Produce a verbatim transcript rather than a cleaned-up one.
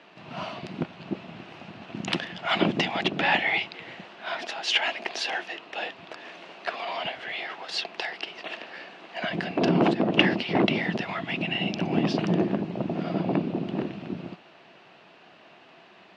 I don't have too much battery, so I was trying to conserve it, but going on over here was some turkeys, and I couldn't tell if they were turkey or deer. They weren't making any noise.